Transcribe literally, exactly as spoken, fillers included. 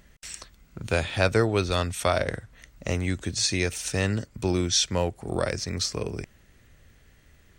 The heather was on fire, and you could see a thin blue smoke rising slowly.